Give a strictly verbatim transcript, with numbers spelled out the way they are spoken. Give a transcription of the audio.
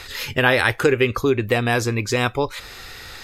And I, I could have included them as an example.